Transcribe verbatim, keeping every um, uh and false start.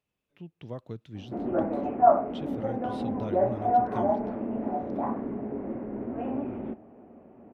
това, което виждате тук, че Ферарито се ударило на едната от камерите.